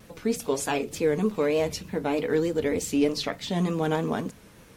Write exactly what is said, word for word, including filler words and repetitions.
preschool sites here in Emporia to provide early literacy instruction and one-on-one.